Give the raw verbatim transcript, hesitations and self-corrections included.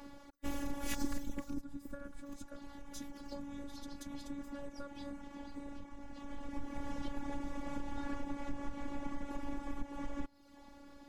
Stara książka, czyli jeszcze oczywiście jest na etapie